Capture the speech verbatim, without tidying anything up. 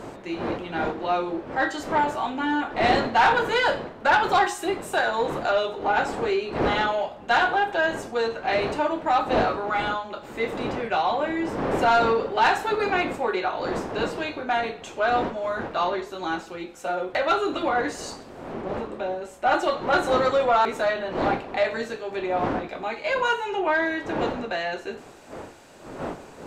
the, you know, low purchase price on that. And that was it. That was our six sales of last week. Now, that left us with a total profit of around fifty-two dollars. So, last week we made forty dollars. This week we made twelve more dollars than last week. So, it wasn't the worst. It wasn't the best. That's what. That's literally what I be saying in like every single video I make. I'm like, it wasn't the worst. It wasn't the best. It's